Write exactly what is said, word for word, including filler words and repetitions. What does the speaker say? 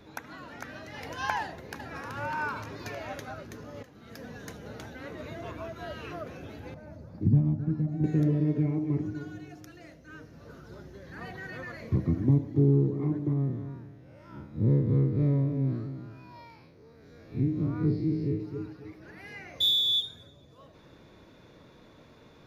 Amar bukan mampu Amar ini